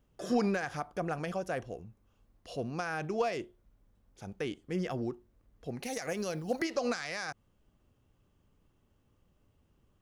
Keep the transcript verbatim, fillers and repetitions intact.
คุณนะครับกำลังไม่เข้าใจผมผมมาด้วยสันติไม่มีอาวุธผมแค่อยากได้เงินผมผิดตรงไหนอ่ะ